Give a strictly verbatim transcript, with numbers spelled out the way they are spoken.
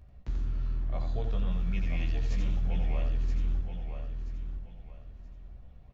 Охота на медведя. Фильм онлайн.